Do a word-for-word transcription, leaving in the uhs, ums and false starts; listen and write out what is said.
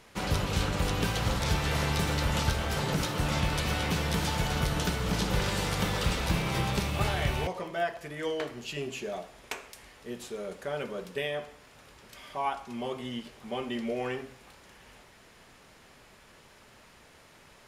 Back to the old machine shop. It's a kind of a damp, hot, muggy Monday morning.